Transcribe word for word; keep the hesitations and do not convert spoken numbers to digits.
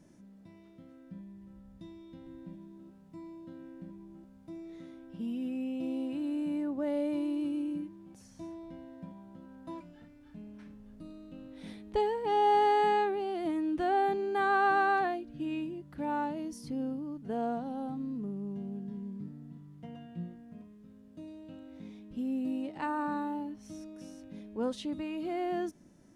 He waits. There in the night he cries to the moon. He asks, will she be his